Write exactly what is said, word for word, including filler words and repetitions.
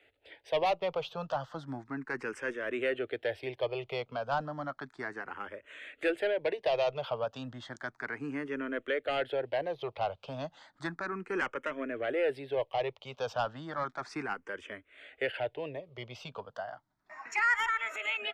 सवात में पश्तून तहफ़्फ़ुज़ मूवमेंट का जलसा जारी है, जो कि तहसील कबल के एक मैदान में मुनक़्क़िद किया जा रहा है। जलसे में बड़ी तादाद में ख़वातीन भी शिरकत कर रही हैं, जिन्होंने प्ले कार्ड्स और बैनर्स उठा रखे हैं, जिन पर उनके लापता होने वाले अजीज़ व अक़ारिब की तस्वीर और तफसीलात दर्ज हैं। एक खातून ने बी बी सी को बताया,